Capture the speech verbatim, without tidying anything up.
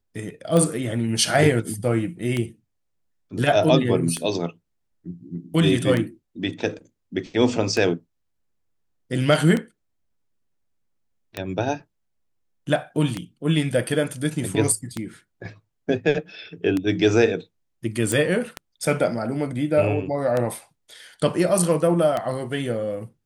إيه أز... يعني مش عارف، طيب ايه؟ لا قول لي يا اكبر مش يوسف. اصغر. قول بي... لي بي... طيب. بيتك... بيتكلموا فرنساوي. المغرب. جنبها. لا قول لي قول لي، انت كده انت اديتني فرص الجز... كتير. الجزائر. الجزائر. تصدق معلومة جديدة أول امم مرة أعرفها. طب إيه أصغر دولة عربية؟